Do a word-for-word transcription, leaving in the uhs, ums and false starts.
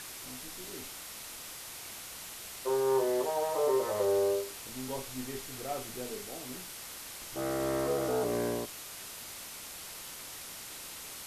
Eu não gosto de ver se o brado dela é bom, né?